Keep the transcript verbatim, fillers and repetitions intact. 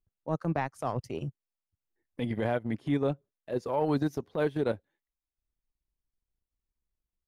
Welcome back, Salty. Thank you for having me, Keela. As always, it's a pleasure to